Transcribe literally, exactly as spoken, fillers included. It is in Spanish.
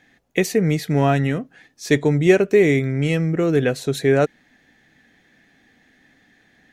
Ese mismo año se convierte en miembro de la Sociedad